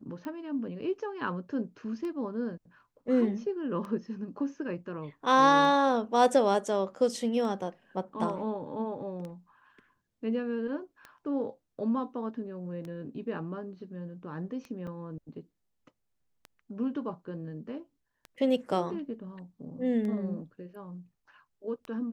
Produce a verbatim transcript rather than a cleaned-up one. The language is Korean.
뭐 삼 일에 한 번이고 일정에 아무튼 두세 번은 꼭 응. 한식을 넣어주는 코스가 있더라고. 아, 맞아, 맞아. 그거 중요하다. 어, 어, 맞다. 어, 어. 왜냐면은 또 엄마 아빠 같은 경우에는 입에 안 맞으면 또 안 드시면 이제 물도 바뀌었는데 그니까. 힘들기도 하고. 음, 어, 그래서 그것도